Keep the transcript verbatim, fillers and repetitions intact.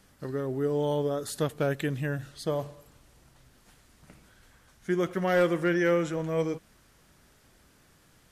I've got to wheel all that stuff back in here. So if you looked at my other videos, you'll know that